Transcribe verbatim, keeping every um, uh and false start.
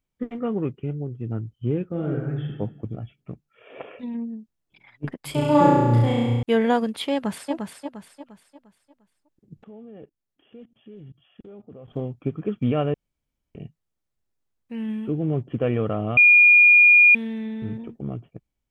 생각으로 이렇게 해본지 난 이해가 할 수가 없거든, 아직도. 음, 그 친구한테 연락은 취해봤어? 처음에 취했지, 취하고 나서 그 계속 미안해. 음, 조금만 기다려라. 응, 음, 조금만 기다려.